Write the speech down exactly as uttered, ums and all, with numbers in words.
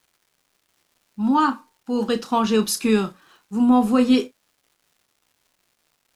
Moi, pauvre étranger obscur, vous m'envoyez…